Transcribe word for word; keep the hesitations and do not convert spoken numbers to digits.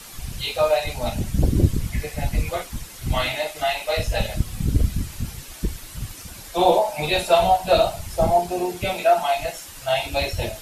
A का value one, it is nothing but minus nine by seven. तो मुझे सम of the some of the root क्या मिला, minus nine by seven.